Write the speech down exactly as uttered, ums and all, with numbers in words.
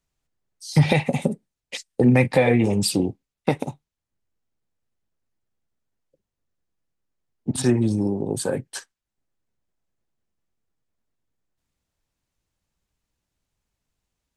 Él me cae bien, sí. Sí, sí, exacto.